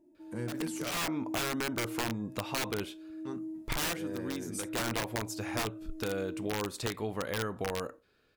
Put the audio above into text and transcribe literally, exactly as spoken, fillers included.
Because um, I remember from The Hobbit, part of the reason that Gandalf wants to help the dwarves take over Erebor